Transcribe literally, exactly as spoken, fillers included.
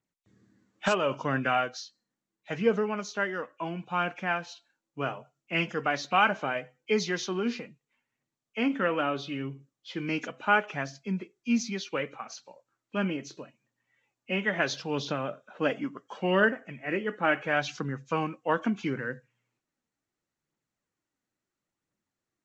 Hello, corn dogs. Have you ever wanted to start your own podcast? Well, Anchor by Spotify is your solution. Anchor allows you to make a podcast in the easiest way possible. Let me explain. Anchor has tools to let you record and edit your podcast from your phone or computer.